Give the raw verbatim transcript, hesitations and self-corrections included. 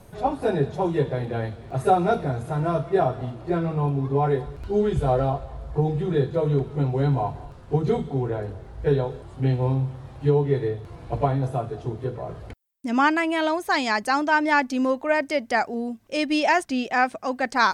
၆၆ရက်တိုင်းတိုင်းအစာငတ်ကန်ဆန္ဒပြပြီးပြန်လွန်တော်မူသွားတဲ့ဥဝိဇာရဂုဏ်ပြုတဲ့ကြောက်ရွံ့ဖွင့်ပွဲမှာဗိုလ်ချုပ်ကိုယ်တိုင်တက်ရောက်မင်္ဂန်ပြောခဲ့တဲ့အပိုင်းအစတချို့ဖြစ်ပါတယ်မြန်မာနိုင်ငံလုံးဆိုင်ရာကျောင်းသားများဒီမိုကရက်တစ်တပ်ဦး A B S D F ဥက္ကဋ္ဌ